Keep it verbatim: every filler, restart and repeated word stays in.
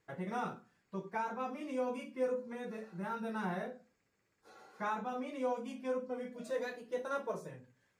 ठीक ना। तो कार्बामीन यौगिक के रूप में ध्यान देना है, कार्बामीन यौगिक के रूप में भी पूछेगा कि कितना परसेंट,